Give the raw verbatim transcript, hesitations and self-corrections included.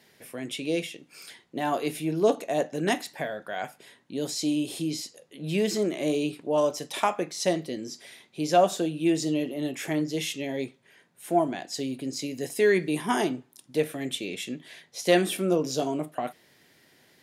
differentiation. Now, if you look at the next paragraph, you'll see he's using a, while it's a topic sentence, he's also using it in a transitionary format. So you can see the theory behind differentiation stems from the zone of proximity